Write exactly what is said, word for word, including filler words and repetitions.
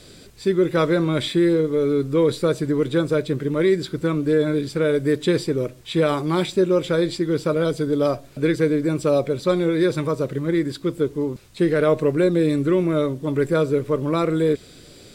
Sigur că avem și două situații de urgență aici în primărie, discutăm de înregistrarea deceselor și a nașterilor și aici, sigur, salariații de la Direcția de Evidență a Persoanelor ies în fața primăriei, discută cu cei care au probleme în drum, completează formularele.